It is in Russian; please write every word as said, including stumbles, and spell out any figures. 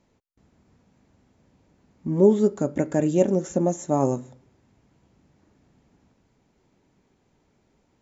музыка про карьерных самосвалов